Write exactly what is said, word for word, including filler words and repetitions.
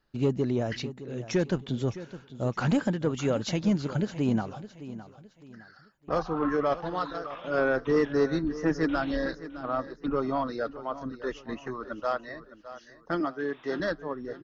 이게 들이야 지금 쥐어톱도 간데 간데도 지어 책임도 간데 간데 이나로 나서 먼저라 토마토 데레리 세세나게 사람들로 용이야 토마토 데시리 쉬고 된다네 당가도 데네 토리야